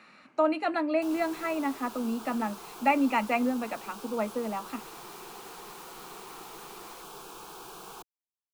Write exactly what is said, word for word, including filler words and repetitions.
ตอนนี้กำลังเร่งเรื่องให้นะคะ ตรงนี้กำลังได้มีการแจ้งเรื่องไปกับทางซูเปอร์ไวเซอร์แล้วค่ะ